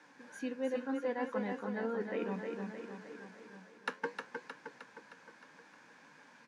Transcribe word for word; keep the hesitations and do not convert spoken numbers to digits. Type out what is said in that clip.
Sirve de frontera con el condado de Tyrone.